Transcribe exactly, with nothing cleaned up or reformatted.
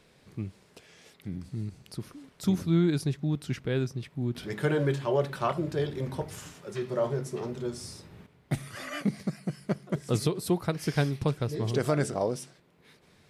Hm. Hm. Hm. Zu, zu früh ist nicht gut, zu spät ist nicht gut. Wir können mit Howard Carpendale im Kopf, also ich brauche jetzt ein anderes... Also so, so kannst du keinen Podcast nee, machen. Stefan ist raus.